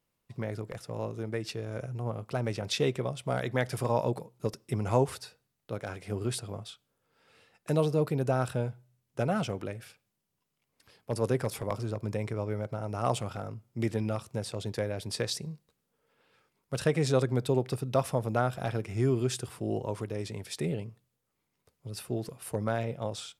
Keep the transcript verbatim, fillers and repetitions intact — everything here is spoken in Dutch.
Ik merkte ook echt wel dat het een beetje, nog een klein beetje aan het shaken was. Maar ik merkte vooral ook dat in mijn hoofd, dat ik eigenlijk heel rustig was. En dat het ook in de dagen daarna zo bleef. Want wat ik had verwacht is dat mijn denken wel weer met me aan de haal zou gaan. Midden in de nacht, net zoals in tweeduizend zestien. Maar het gekke is dat ik me tot op de dag van vandaag eigenlijk heel rustig voel over deze investering. Want het voelt voor mij als